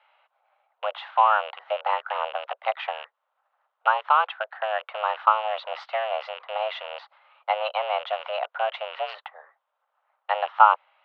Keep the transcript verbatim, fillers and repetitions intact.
which formed the background of the picture. My thoughts recurred to my father's mysterious intonations and the image of the approaching visitor, and the thought